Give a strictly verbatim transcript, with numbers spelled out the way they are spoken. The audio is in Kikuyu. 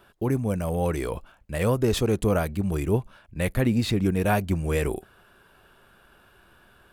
ũrĩ mwena wa ũrĩo, na yothe ĩcoretwo rangi mũirũ na ĩkarigicĩrio nĩ rangi mwerũ.